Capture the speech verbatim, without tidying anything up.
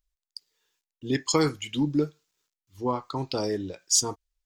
L'épreuve de double voit quant à elle s'imposer